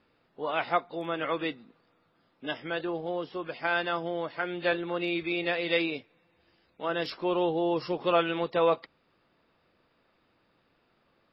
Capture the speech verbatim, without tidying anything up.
وأحق من عبد، نحمده سبحانه حمد المنيبين إليه، ونشكره شكر المتوكل